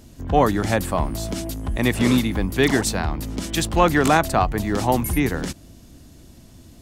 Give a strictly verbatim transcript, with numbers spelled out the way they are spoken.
or your headphones. And if you need even bigger sound, just plug your laptop into your home theater.